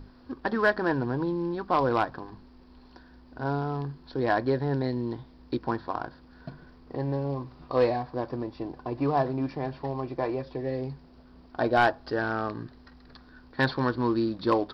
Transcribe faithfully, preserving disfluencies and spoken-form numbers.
I do recommend them. I mean, you'll probably like them. Um, so yeah, I give him an eight point five. And, um, oh yeah, I forgot to mention, I do have a new Transformers I got yesterday. I got, um, Transformers movie Jolt